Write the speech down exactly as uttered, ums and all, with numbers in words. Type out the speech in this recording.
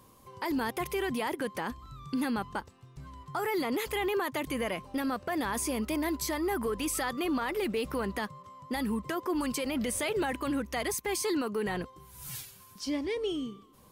ಅಲ್ಲಿ ಮಾತಾಡ್ತಿರೋದು ಯಾರು ಗೊತ್ತಾ? ನಮ್ಮಪ್ಪ. ಅವ್ರಲ್ಲಿ ನನ್ನ ಹತ್ರನೇ ಮಾತಾಡ್ತಿದ್ದಾರೆ. ನಮ್ಮಪ್ಪನ ಆಸೆ ಅಂತೆ ನಾನ್ ಚೆನ್ನಾಗಿ ಓದಿ ಸಾಧನೆ ಮಾಡ್ಲೇಬೇಕು ಅಂತ. ನಾನ್ ಹುಟ್ಟೋಕು ಮುಂಚೆನೆ ಡಿಸೈಡ್ ಮಾಡ್ಕೊಂಡು ಹುಟ್ತಾ ಇರೋ ಸ್ಪೆಷಲ್ ಮಗು ನಾನು. ಜನನಿ